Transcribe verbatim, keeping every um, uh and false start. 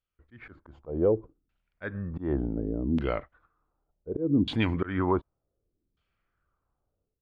В Пической стоял отдельный ангар. Рядом с ним вдоль его